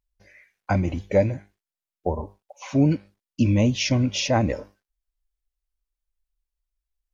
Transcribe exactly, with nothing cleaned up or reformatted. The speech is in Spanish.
americana por Funimation Channel.